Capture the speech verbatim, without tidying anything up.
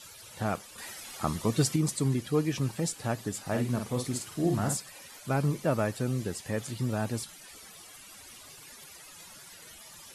Am Gottesdienst zum liturgischen Festtag des heiligen Apostels Thomas waren Mitarbeitern des Päpstlichen Rates